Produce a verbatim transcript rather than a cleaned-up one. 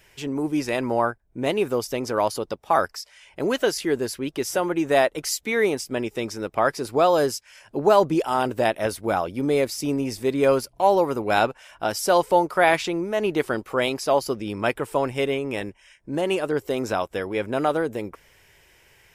movies and more. Many of those things are also at the parks. And with us here this week is somebody that experienced many things in the parks, as well as well beyond that as well. You may have seen these videos all over the web, uh, cell phone crashing, many different pranks, also the microphone hitting, and many other things out there. We have none other than